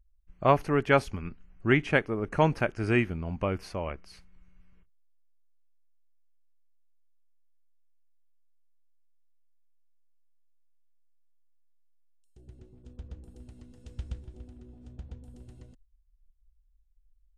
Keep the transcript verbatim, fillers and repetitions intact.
After adjustment, recheck that the contact is even on both sides.